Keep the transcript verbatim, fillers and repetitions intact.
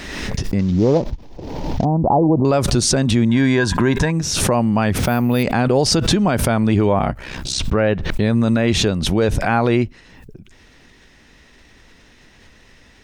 in Europe. And I would love to send you New Year's greetings from my family and also to my family who are spread in the nations with Ali.